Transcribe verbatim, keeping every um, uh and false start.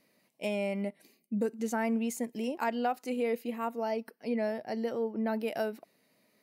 in book design recently. I'd love to hear if you have like, you know, a little nugget of